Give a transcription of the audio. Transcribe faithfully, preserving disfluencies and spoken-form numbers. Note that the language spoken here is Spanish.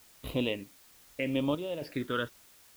Helen, en memoria de la escritora